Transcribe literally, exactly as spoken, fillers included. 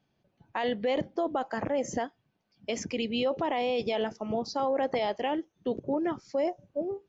Alberto Vacarezza escribió para ella la famosa obra teatral "Tu cuna fue un...